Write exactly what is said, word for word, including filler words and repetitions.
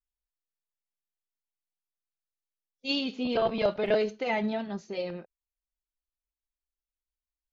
Sí, sí, obvio, pero este año no sé.